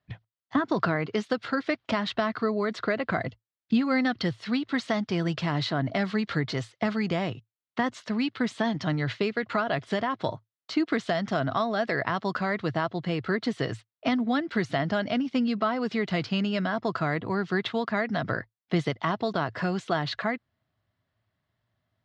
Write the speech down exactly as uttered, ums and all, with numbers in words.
Apple Card is the perfect cashback rewards credit card. You earn up to three percent daily cash on every purchase every day. That's three percent on your favorite products at Apple, two percent on all other Apple Card with Apple Pay purchases, and one percent on anything you buy with your titanium Apple Card or virtual card number. Visit apple dot co slash card.